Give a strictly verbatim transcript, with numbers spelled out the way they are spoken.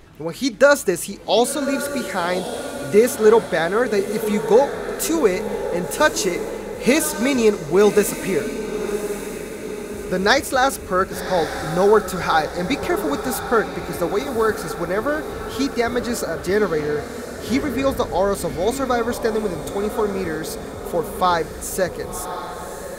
And when he does this, he also leaves behind this little banner that if you go to it and touch it, his minion will disappear. The Knight's last perk is called Nowhere to Hide, and be careful with this perk because the way it works is whenever he damages a generator, he reveals the auras of all survivors standing within twenty-four meters for five seconds.